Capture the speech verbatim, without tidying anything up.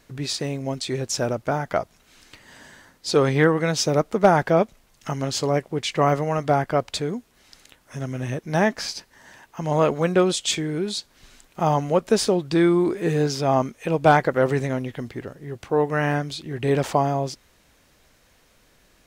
you'll be seeing once you hit Setup Backup. So here we're going to set up the backup. I'm going to select which drive I want to back up to, and I'm going to hit Next. I'm going to let Windows choose. Um, what this will do is um, it'll back up everything on your computer, your programs, your data files,